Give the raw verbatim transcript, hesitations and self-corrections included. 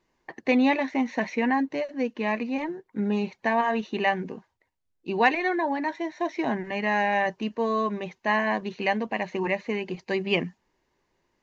tenía la sensación antes de que alguien me estaba vigilando. Igual era una buena sensación, era tipo me está vigilando para asegurarse de que estoy bien.